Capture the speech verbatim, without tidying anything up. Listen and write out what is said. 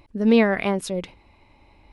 The mirror answered,